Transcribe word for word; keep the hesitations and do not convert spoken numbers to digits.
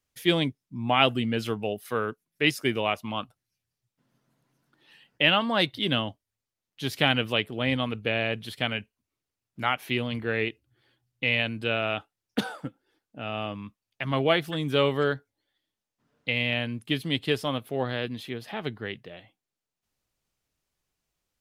feeling mildly miserable for basically the last month. And I'm like, you know, just kind of like laying on the bed, just kind of not feeling great. And, uh, um, and my wife leans over and gives me a kiss on the forehead. And she goes, "Have a great day."